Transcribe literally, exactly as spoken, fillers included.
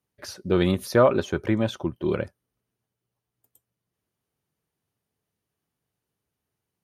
dove iniziò le sue prime sculture.